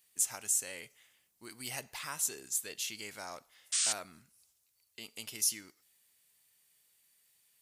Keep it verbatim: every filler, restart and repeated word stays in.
is how to say, we, we had passes that she gave out um, in, in case you